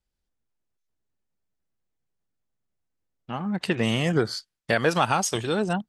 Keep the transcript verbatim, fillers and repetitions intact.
Ah, que lindos. É a mesma raça, os dois, né?